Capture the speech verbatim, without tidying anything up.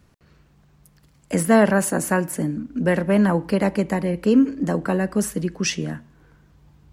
Ez da erraza azaltzen, berben aukeraketarekin daukalako zerikusia.